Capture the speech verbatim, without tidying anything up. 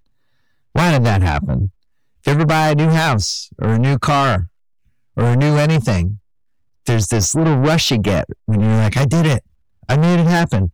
Why did that happen? If you ever buy a new house or a new car or a new anything, there's this little rush you get when you're like, I did it. I made it happen.